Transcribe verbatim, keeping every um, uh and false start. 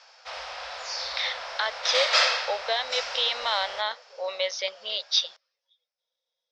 ati ubwami bw'Imana bumeze nk'iki